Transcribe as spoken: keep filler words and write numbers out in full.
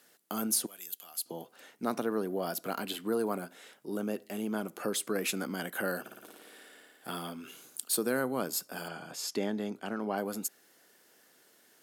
unsweaty as possible. Not that it really was, but I just really want to limit any amount of perspiration that might occur. Um, so there I was, uh, standing. I don't know why I wasn't